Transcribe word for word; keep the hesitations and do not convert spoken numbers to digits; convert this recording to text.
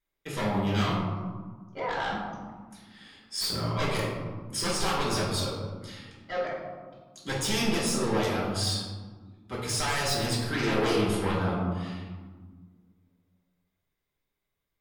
phone, you know? So, okay. So let's talk about this episode. Okay. The team gets to the lighthouse, but Cassius and his crew are waiting for them.